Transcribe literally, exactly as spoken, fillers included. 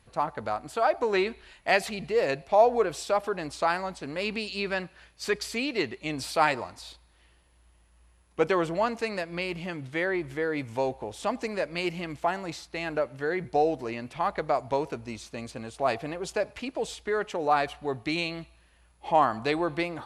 talk about. And so I believe, as he did, Paul would have suffered in silence and maybe even succeeded in silence. But there was one thing that made him very, very vocal, something that made him finally stand up very boldly and talk about both of these things in his life. And it was that people's spiritual lives were being harmed. They were being